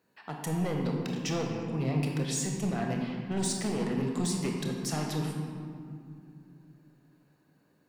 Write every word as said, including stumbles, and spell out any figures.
attendendo per giorni, alcuni anche per settimane, lo scadere del cosiddetto Zeithof.